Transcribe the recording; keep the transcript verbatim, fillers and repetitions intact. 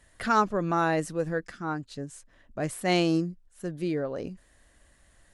compromise with her conscience by saying severely,